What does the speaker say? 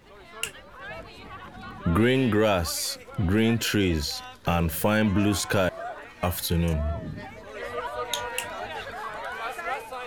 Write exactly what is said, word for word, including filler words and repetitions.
Green grass, green trees, and fine blue sky afternoon.